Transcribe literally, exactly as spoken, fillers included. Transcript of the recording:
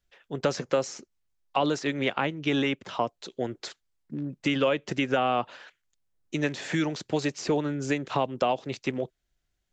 und dass sich das alles irgendwie eingelebt hat und die Leute, die da in den Führungspositionen sind, haben da auch nicht die